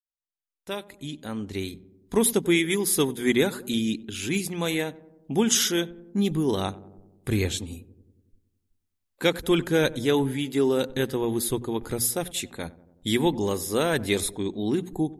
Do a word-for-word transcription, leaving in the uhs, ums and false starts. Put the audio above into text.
Так и Андрей просто появился в дверях, и жизнь моя больше не была прежней. Как только я увидела этого высокого красавчика, его глаза, дерзкую улыбку